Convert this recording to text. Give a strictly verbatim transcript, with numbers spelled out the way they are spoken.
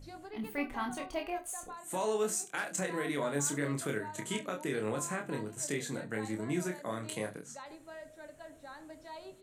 and free concert tickets. Follow us at Titan Radio on Instagram and Twitter to keep updated on what's happening with the station that brings you the music on campus.